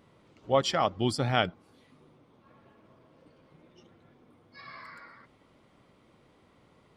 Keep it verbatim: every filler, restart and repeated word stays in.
Watch out, bulls ahead.